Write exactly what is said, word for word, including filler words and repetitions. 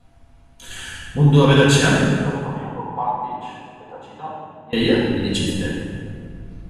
Mundu aberatsean ekonomiko barne itxuraketatzen da, ia ia iritsi diren.